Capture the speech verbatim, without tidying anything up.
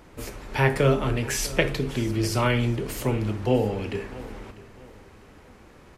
Packer unexpectedly resigned from the board.